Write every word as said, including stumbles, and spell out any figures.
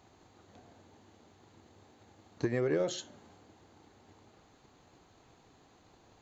Ты не врешь?